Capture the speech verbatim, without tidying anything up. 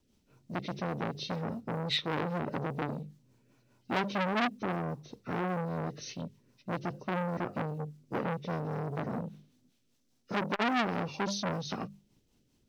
لكتاباتها ومشوارها الأدبي، لكن لم تعط عالم نفسي لتكون رأيا وإن كان عابرا. ربما يا حسن سأ